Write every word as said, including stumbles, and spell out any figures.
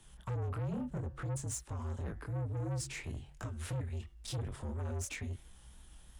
On the grave of the prince's father grew a rose tree, a very beautiful rose tree.